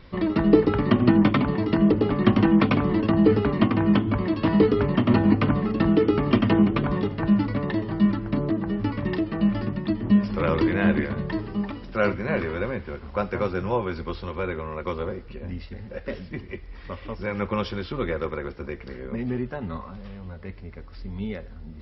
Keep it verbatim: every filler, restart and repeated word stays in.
Straordinario, straordinario veramente, quante cose nuove si possono fare con una cosa vecchia. Dici? Eh, sì. Non conosce nessuno che adopera questa tecnica. Ma in verità no, è una tecnica così mia,